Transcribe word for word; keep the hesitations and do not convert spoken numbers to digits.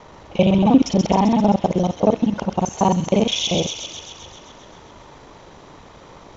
ремонт центрального подлокотника пассат дэ шесть